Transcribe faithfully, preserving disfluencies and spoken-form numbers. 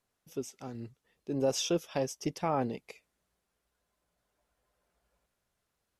Schiffes an, denn das Schiff heißt Titanic.